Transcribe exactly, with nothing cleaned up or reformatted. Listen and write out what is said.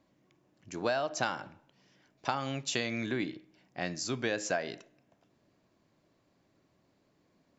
Joel Tan, Pan Cheng Lui, and Zubir Said.